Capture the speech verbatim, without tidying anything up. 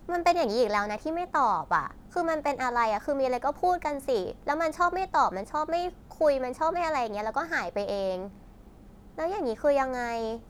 มันเป็นอย่างนี้อีกแล้วนะที่ไม่ตอบอ่ะคือมันเป็นอะไรอ่ะคือมีอะไรก็พูดกันสิแล้วมันชอบไม่ตอบมันชอบไม่คุยมันชอบไม่อะไรอย่างเงี้ยแล้วก็หายไปเองแล้วอย่างนี้คือยังไง